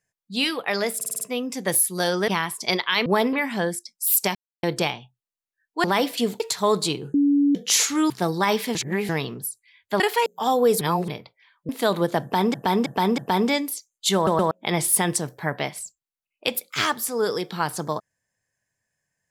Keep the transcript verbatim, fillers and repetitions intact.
You are listening to the Slow Living Cast, and I'm one of your host, Stephanie O'Day. What life you've told you, true the life of your dreams, the life I always wanted, filled with abundance, abundance, abundance, joy, and a sense of purpose. It's absolutely possible.